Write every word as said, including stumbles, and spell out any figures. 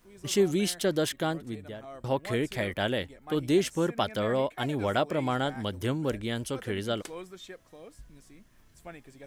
एकुणशे वीसच्या दशकांत विद्यार्थी हो खेळ खेळटाले, तो देशभर पातळ्ळो आनी व्हडा प्रमाणांत मध्यमवर्गीयांचो खेळ जालो.